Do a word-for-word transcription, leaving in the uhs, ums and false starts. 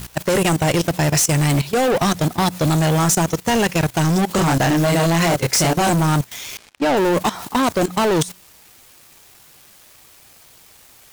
perjantai-iltapäivässä ja näin jouluaaton aattona me ollaan saatu tällä kertaa mukaan tänne meidän lähetykseen varmaan jouluaaton alus